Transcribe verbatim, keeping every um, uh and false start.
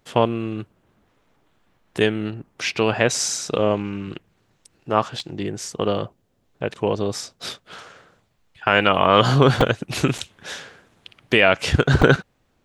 von dem Sto-Hess ähm, Nachrichtendienst oder Headquarters. Keine Ahnung. Berg.